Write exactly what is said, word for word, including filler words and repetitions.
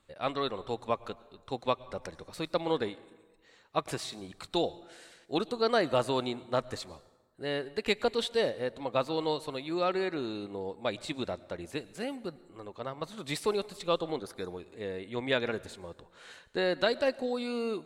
Android のトークバック、トークバックだったりとか、そういったものでアクセスしに行くと、オルトがない画像になってしまう。で、で結果として、えーとまあ、画像のその ユーアールエル の、まあ、一部だったり、ぜ全部なのかな、まあ、ちょっと実装によって違うと思うんですけれども、えー、読み上げられてしまうと。で、大体こういう